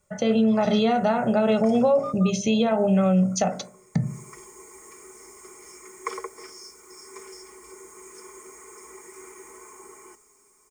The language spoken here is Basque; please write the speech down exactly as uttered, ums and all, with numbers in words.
atsegingarria da gaur egungo bizilagunontzat.